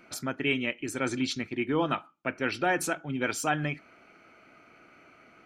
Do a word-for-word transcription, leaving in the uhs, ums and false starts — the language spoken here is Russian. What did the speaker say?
рассмотрения из различных регионов подтверждается универсальной